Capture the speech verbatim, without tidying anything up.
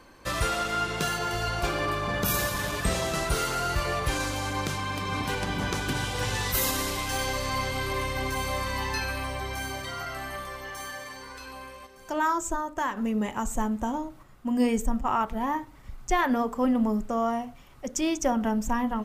Kalau sao ta mình mày ở sam tao một người xăm phọ ra cha nó khôi là một tôi chỉ chọn làm sai rằng